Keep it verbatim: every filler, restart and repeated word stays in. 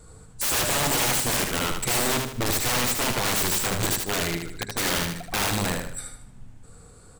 Several months later, Caleb was transferred voices from his grave, declaring, "I live."